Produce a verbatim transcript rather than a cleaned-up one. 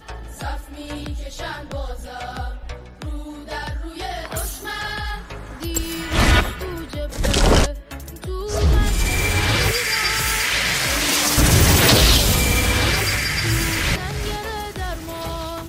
صف میکشن بازم رو در روی دشمن دیرش تو جبهه تو سنگره درمان